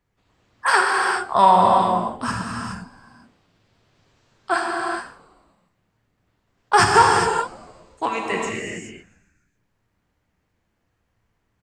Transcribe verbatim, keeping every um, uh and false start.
어, 고민되지.